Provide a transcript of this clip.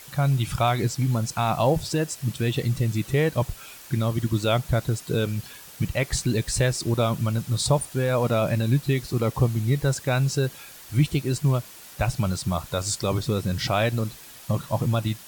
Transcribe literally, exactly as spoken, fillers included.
kann. Die Frage ist, wie man es A aufsetzt, mit welcher Intensität, ob, genau wie du gesagt hattest, ähm, mit Excel, Access oder man nimmt eine Software oder Analytics oder kombiniert das Ganze. Wichtig ist nur, dass man es macht. Das ist, glaube ich, so das Entscheidende und auch, auch immer die